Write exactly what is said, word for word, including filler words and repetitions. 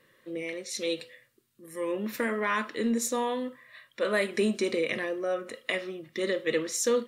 managed to make room for rap in the song, but like they did it and I loved every bit of it. It was so